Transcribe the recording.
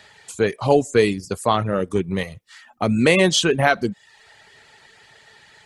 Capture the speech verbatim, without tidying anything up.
whole phase to find her a good man. A man shouldn't have to